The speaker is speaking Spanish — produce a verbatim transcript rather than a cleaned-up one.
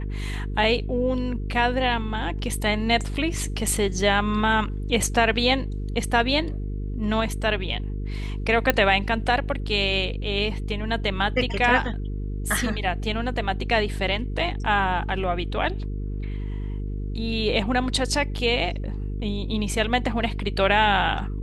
Hay un K-drama que está en Netflix que se llama Estar bien, está bien, no estar bien. Creo que te va a encantar porque es, tiene una temática, sí, mira, tiene una temática diferente a, a lo habitual. Y es una muchacha que inicialmente es una escritora